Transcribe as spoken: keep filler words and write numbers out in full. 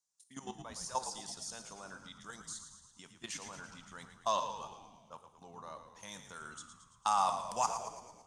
Fueled by Celsius Essential Energy Drinks, the official energy drink of the Florida Panthers. Um, wow.